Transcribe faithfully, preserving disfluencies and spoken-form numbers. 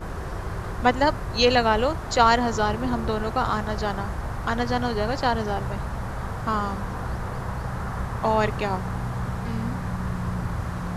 मतलब ये लगा लो चार हजार में हम दोनों का आना जाना आना जाना हो जाएगा चार हजार में। हाँ और क्या। हम्म